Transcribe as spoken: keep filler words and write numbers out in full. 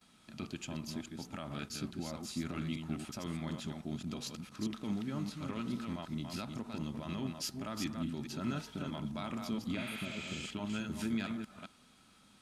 dotyczących poprawy sytuacji rolników w całym łańcuchu dostaw. Krótko mówiąc, rolnik ma mieć zaproponowaną sprawiedliwą cenę, która ma bardzo jasno określony wymiar